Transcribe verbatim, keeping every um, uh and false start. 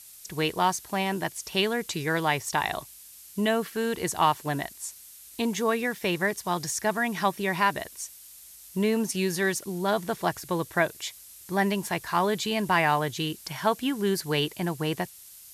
weight loss plan that's tailored to your lifestyle. No food is off limits. Enjoy your favorites while discovering healthier habits. Noom's users love the flexible approach, blending psychology and biology to help you lose weight in a way that